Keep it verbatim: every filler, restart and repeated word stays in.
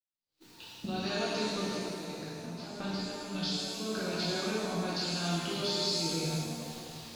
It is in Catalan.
La guerra té Porto Rica. Abans una espuma que vaig veure quan vaig anar amb tu a Sicília.